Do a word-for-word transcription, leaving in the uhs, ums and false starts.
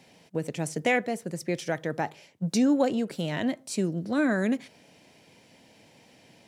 with a trusted therapist, with a spiritual director, but do what you can to learn